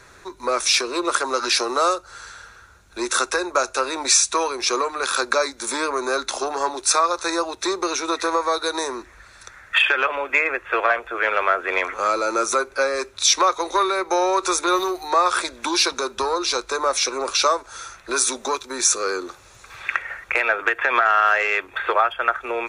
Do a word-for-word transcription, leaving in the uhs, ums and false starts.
מאפשרים לכם לראשונה להתחתן באתרים היסטוריים. שלום לחגי דביר, מנהל תחום המוצר התיירותי ברשות הטבע והגנים. שלום אודי וצהריים טובים למאזינים. אהלן, אז תשמע, קודם כל בוא תסביר לנו מה החידוש הגדול שאתם מאפשרים עכשיו לזוגות בישראל. כן, אז בעצם הבשורה שאנחנו